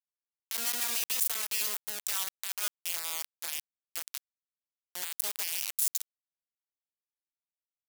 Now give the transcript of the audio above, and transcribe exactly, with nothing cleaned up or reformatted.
And then there may be some of you who don't ever feel like, and that's okay. It's